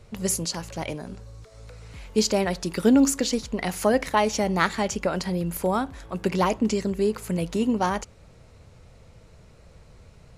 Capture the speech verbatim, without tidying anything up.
und WissenschaftlerInnen. Wir stellen euch die Gründungsgeschichten erfolgreicher, nachhaltiger Unternehmen vor und begleiten deren Weg von der Gegenwart